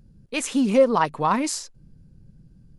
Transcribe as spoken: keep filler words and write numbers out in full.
Is he here likewise?